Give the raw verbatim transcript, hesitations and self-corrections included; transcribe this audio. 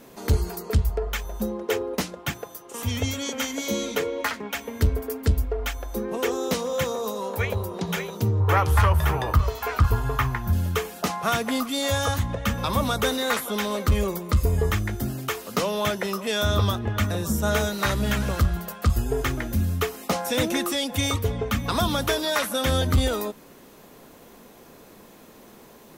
I'm a Daniel Sumodio. I don't want to be a son. I'm in. Tinky Tinky. I'm a Daniel Sumodio.